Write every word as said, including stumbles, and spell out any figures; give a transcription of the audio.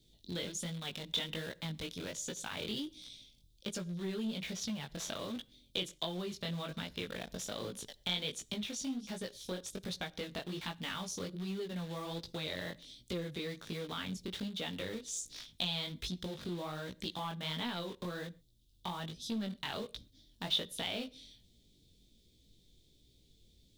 lives in like a gender ambiguous society. It's a really interesting episode. It's always been one of my favorite episodes, and it's interesting because it flips the perspective that we have now. So like we live in a world where there are very clear lines between genders, and people who are the odd man out, or odd human out, I should say,